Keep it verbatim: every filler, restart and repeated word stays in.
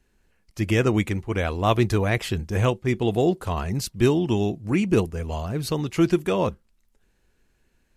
Together we can put our love into action to help people of all kinds build or rebuild their lives on the truth of God.